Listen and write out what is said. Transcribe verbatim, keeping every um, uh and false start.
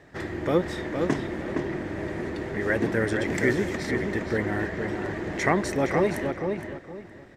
Boats, boats. We read that there was a jacuzzi, so we did bring our, bring our trunks, luckily. Trunks, luckily.